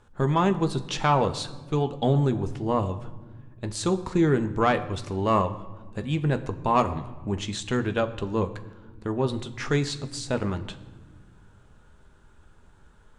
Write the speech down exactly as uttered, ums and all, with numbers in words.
Her mind was a chalice filled only with love, and so clear and bright was the love that even at the bottom, when she stirred it up to look, there wasn't a trace of sediment.